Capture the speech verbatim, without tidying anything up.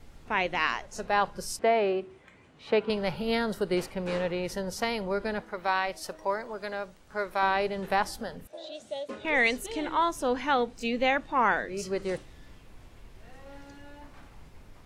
by that. It's about the state shaking the hands with these communities and saying we're going to provide support, we're going to provide investment. She says parents can also help do their part. Read with your